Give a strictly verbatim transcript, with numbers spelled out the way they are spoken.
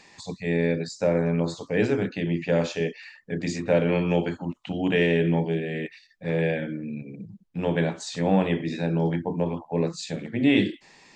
che restare nel nostro paese perché mi piace eh, visitare nu- nuove culture, nuove, ehm, nuove nazioni e visitare nuovi po- nuove popolazioni. Quindi